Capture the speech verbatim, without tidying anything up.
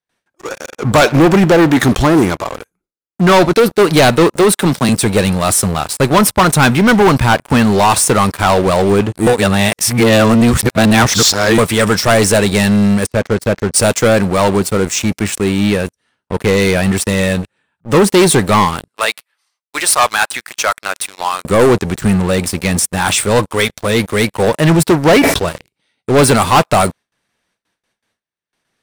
But nobody better be complaining about it. No, but those, those yeah, those, those complaints are getting less and less. Like once upon a time, do you remember when Pat Quinn lost it on Kyle Wellwood? Yeah. If he ever tries that again, et cetera, et cetera, et cetera, and Wellwood sort of sheepishly, uh, okay, I understand. Those days are gone. Like we just saw Matthew Tkachuk not too long ago with the between the legs against Nashville. Great play, great goal, and it was the right play. It wasn't a hot dog